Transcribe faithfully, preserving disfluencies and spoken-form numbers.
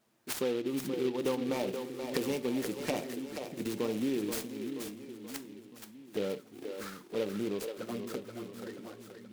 So it, it, it don't matter. Because they ain't going to use a pack. They're just going to use the, whatever noodles, the uncooked.